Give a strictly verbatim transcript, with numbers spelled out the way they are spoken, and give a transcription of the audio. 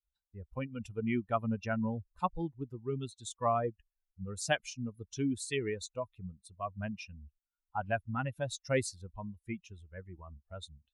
The appointment of a new Governor-General, coupled with the rumours described and the reception of the two serious documents above mentioned, had left manifest traces upon the features of everyone present.